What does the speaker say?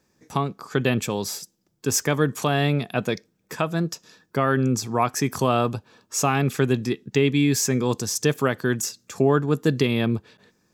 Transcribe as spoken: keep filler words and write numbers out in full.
punk credentials. Discovered playing at the Covent Gardens Roxy Club, signed for the de- debut single to Stiff Records, toured with The Dam,